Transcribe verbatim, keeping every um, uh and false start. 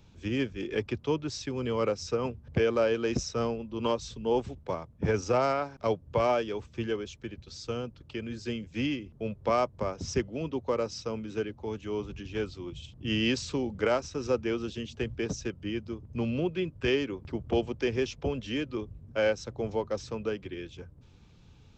vive é que todos se unem em oração pela eleição do nosso novo Papa. Rezar ao Pai, ao Filho e ao Espírito Santo que nos envie um Papa segundo o coração misericordioso de Jesus. E isso, graças a Deus, a gente tem percebido no mundo inteiro que o povo tem respondido a essa convocação da Igreja.